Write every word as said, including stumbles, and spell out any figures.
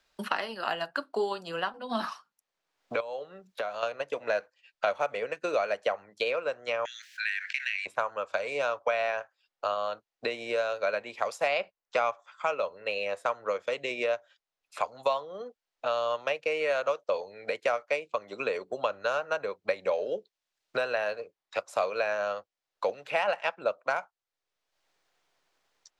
Cũng phải, gọi là, cúp cua nhiều lắm, đúng hông? Đúng, trời ơi, nói chung là thời khóa biểu nó cứ, gọi là, chồng chéo lên nhau, làm cái này xong rồi phải, ơ, qua, ờ, đi, ơ, gọi là, đi khảo sát cho khóa luận nè, xong rồi phải đi, ơ, phỏng vấn, ờ, mấy cái, ơ, đối tượng để cho cái phần dữ liệu của mình á nó được đầy đủ, nên là thật sự là cũng khá là áp lực đó.